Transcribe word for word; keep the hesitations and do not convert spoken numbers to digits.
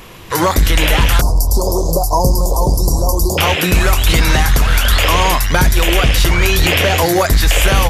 Rocking that. With the omen, I'll be loading, I'll be locking that. Uh, about you watching me, you better watch yourself.